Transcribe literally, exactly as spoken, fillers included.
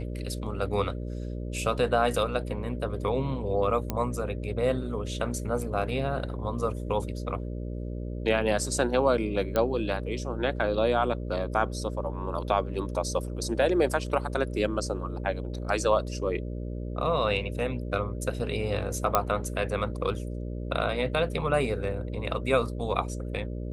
اسمه اللاجونة. الشاطئ ده عايز اقول لك ان انت بتعوم ووراك منظر الجبال والشمس نازلة عليها، منظر خرافي بصراحة. يعني اساسا هو الجو اللي هتعيشه هناك هيضيع لك تعب السفر عموما او تعب اليوم بتاع السفر، بس متهيألي ما ينفعش تروح ثلاث ايام مثلا ولا حاجه، انت عايزه وقت شويه. اه يعني فاهم، انت لما بتسافر ايه سبع تمن ساعات زي ما انت قلت، فهي تلات ايام قليل يعني، قضيها اسبوع احسن، فاهم.